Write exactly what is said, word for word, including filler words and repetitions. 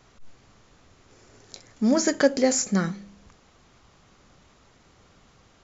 музыка для сна